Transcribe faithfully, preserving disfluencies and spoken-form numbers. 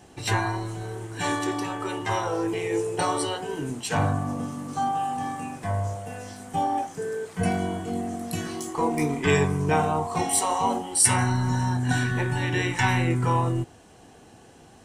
Trăng trôi theo cơn mơ niềm đau dẫn tràn, có bình yên nào không xót xa, em nơi đây hay còn